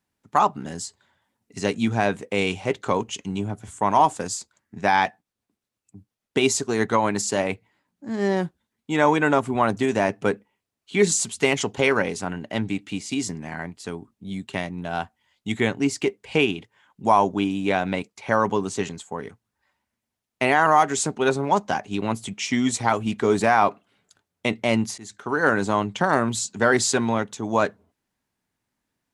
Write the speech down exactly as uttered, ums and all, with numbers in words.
The problem is, is that you have a head coach and you have a front office that basically are going to say, eh, you know, we don't know if we want to do that, but here's a substantial pay raise on an M V P season there. And so you can, uh, you can at least get paid while we uh, make terrible decisions for you. And Aaron Rodgers simply doesn't want that. He wants to choose how he goes out and ends his career on his own terms, very similar to what